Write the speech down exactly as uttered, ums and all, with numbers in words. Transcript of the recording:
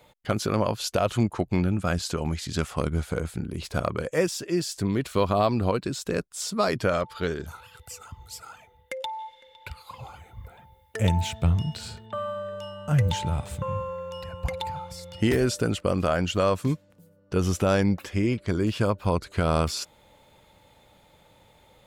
kannst du nochmal aufs Datum gucken, dann weißt du, warum ich diese Folge veröffentlicht habe. Es ist Mittwochabend, heute ist der zweite April. Achtsam sein, träumen, entspannt einschlafen, der Podcast. Hier ist Entspannt Einschlafen. Das ist ein täglicher Podcast